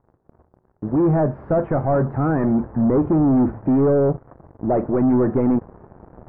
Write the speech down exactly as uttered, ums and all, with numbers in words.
we had such a hard time making you feel like when you were gaining